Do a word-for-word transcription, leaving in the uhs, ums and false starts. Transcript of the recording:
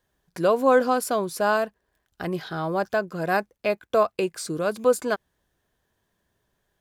इतलो व्हड हो संवसार आनी हांव आतां घरांत एकटो एकसुरोच बसलां.